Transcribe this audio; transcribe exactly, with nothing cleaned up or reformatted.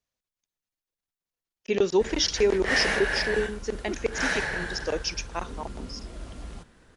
Philosophisch-theologische Hochschulen sind ein Spezifikum des deutschen Sprachraums.